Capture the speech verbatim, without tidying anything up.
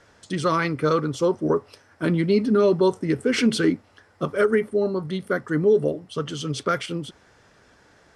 design code and so forth. And you need to know both the efficiency of every form of defect removal, such as inspections,